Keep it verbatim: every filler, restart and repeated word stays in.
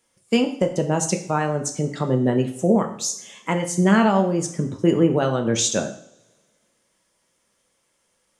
think that domestic violence can come in many forms, and it's not always completely well understood.